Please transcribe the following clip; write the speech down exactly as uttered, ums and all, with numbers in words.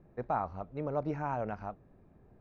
หรือเปล่าครับนี่มันรอบที่ห้าแล้วนะครับ